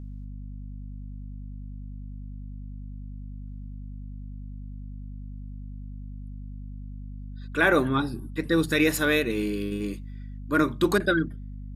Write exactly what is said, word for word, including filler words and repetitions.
Claro, más, ¿qué te gustaría saber? Eh, bueno, tú cuéntame.